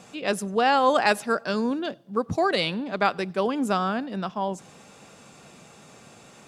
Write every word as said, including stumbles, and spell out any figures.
as well as her own reporting about the goings-on in the halls.